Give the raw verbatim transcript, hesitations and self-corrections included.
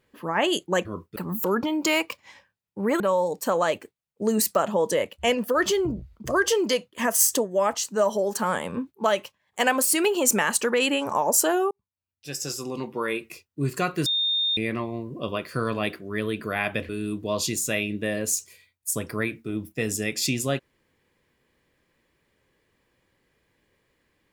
Right. Like or, a virgin dick, really to like loose butthole dick. And virgin virgin dick has to watch the whole time. Like, and I'm assuming he's masturbating also. Just as a little break, we've got this panel of like her like really grabbing boob while she's saying this. It's like great boob physics. She's like